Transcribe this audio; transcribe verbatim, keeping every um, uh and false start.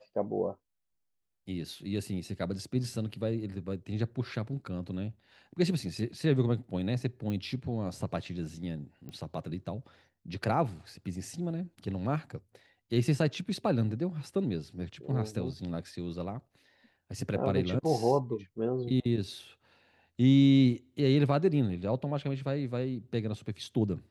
Fica boa. Isso. E assim, você acaba desperdiçando que vai, ele vai tende a puxar pra um canto, né? Porque, tipo assim, você, você já viu como é que põe, né? Você põe tipo uma sapatilhazinha, um sapato ali e tal, de cravo, você pisa em cima, né? Que não marca. E aí você sai tipo espalhando, entendeu? Arrastando mesmo. É tipo um Uhum. rastelzinho lá que você usa lá. Aí você Ah, prepara vem ele tipo um antes. rodo mesmo. Isso. E, e aí ele vai aderindo, ele automaticamente vai, vai pegando a superfície toda.